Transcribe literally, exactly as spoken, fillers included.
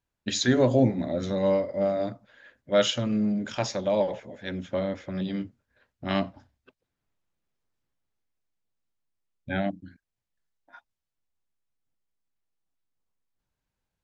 Ich sehe warum. Also äh, war schon ein krasser Lauf auf jeden Fall von ihm. Ja, ja,